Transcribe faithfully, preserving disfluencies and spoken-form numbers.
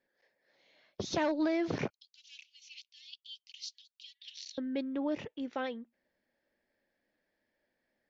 Llawlyfr o gyfarwyddiadau i Gristnogion a chymunwyr ifanc.